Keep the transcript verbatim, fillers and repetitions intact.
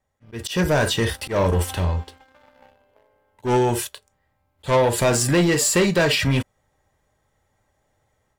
به چه وجه اختیار افتاد؟ گفت تا فضله صیدش می